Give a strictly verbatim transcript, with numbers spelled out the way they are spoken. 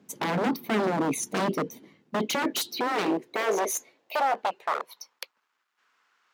are not formally stated, the Church-Turing thesis cannot be proved.